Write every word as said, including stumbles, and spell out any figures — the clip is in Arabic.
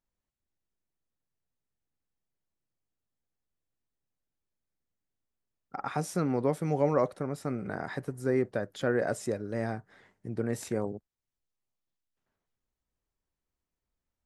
حاسس ان الموضوع فيه مغامرة اكتر، مثلا حتت زي بتاعت شرق اسيا اللي هي اندونيسيا و...